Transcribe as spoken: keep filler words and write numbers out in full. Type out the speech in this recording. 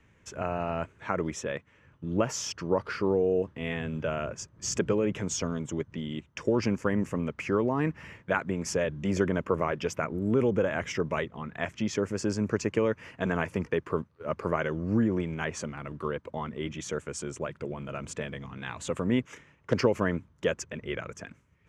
uh, how do we say, less structural and uh, stability concerns with the torsion frame from the Pure line. That being said, these are going to provide just that little bit of extra bite on F G surfaces in particular, and then I think they pro uh, provide a really nice amount of grip on A G surfaces like the one that I'm standing on now. So for me, control frame gets an eight out of ten.